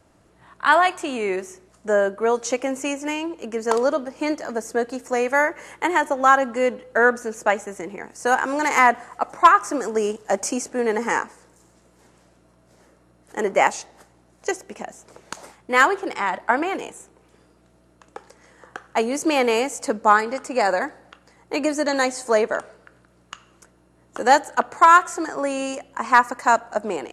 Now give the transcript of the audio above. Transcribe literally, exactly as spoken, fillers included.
I like to use the grilled chicken seasoning. It gives it a little hint of a smoky flavor and has a lot of good herbs and spices in here. So I'm going to add approximately a teaspoon and a half and a dash, just because. Now we can add our mayonnaise. I use mayonnaise to bind it together. It gives it a nice flavor. So that's approximately a half a cup of mayonnaise.